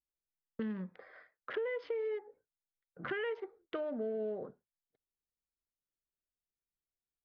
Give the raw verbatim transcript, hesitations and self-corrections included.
음, 클래식, 클래식도 뭐,